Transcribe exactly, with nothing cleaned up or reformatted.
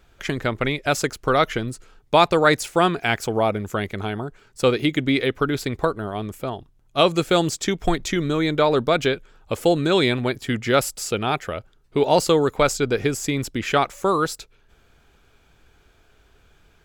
production company, Essex Productions, bought the rights from Axelrod and Frankenheimer so that he could be a producing partner on the film. Of the film's two point two million dollars budget, a full million went to just Sinatra, who also requested that his scenes be shot first